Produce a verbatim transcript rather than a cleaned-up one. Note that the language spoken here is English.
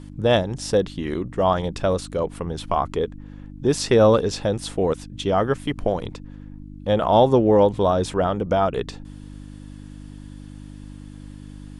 "Then," said Hugh, drawing a telescope from his pocket, "this hill is henceforth Geography Point, and all the world lies round about it."